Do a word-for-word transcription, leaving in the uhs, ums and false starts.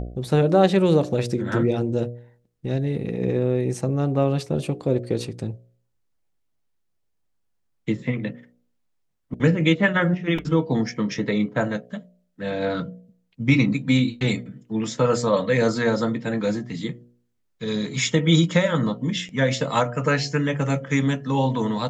Bu sefer de aşırı uzaklaştı gitti bir anda. Yani e, insanların davranışları çok garip gerçekten. Kesinlikle. Mesela geçenlerde şöyle bir şey okumuştum şeyde internette. Ee, bilindik bir şey, uluslararası alanda yazı yazan bir tane gazeteci. Ee, işte bir hikaye anlatmış. Ya işte arkadaşların ne kadar kıymetli olduğunu,